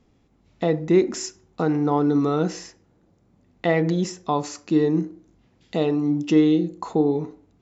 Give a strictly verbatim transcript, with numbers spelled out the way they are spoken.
Addicts Anonymous Allies of Skin and J Co